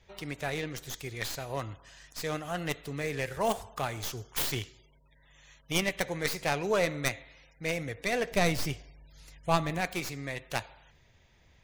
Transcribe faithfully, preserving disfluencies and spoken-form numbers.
Kaikki, mitä ilmestyskirjassa on, se on annettu meille rohkaisuksi. Niin, että kun me sitä luemme, me emme pelkäisi, vaan me näkisimme, että